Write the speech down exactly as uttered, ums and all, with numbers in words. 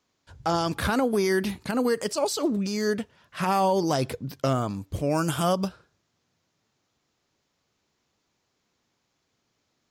Um, kind of weird, kind of weird. It's also weird how like um, Pornhub